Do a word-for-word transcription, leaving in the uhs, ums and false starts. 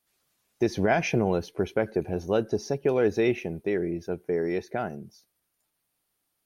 This rationalist perspective has led to secularization theories of various kinds.